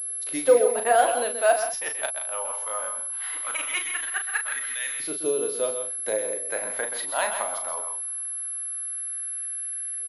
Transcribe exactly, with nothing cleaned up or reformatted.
stod herrerne først. Ja, der var før af dem. Og i den anden så stod der så, da, da han fandt sin egen fars dag.